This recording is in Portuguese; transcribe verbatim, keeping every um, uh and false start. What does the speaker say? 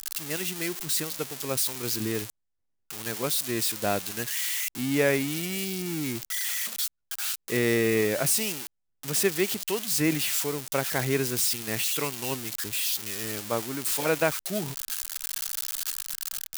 menos de meio por cento da população brasileira. Um negócio desse, o dado, né? E aí, é, assim, você vê que todos eles foram para carreiras assim, né, astronômicas, é, um bagulho fora da curva.